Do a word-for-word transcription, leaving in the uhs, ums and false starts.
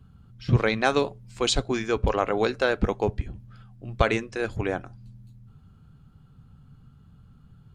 Su reinado fue sacudido por la revuelta de Procopio, un pariente de Juliano.